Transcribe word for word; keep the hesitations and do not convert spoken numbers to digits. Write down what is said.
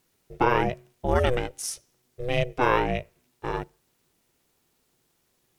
by ornaments made by uh,